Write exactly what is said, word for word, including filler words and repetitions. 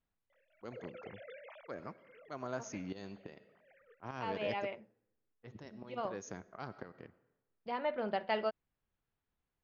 Buen punto. Bueno, vamos a la Ok. siguiente. Ah, a A ver, ver, a este, ver. este es muy Yo, interesante. Ah, ok, ok. déjame preguntarte algo.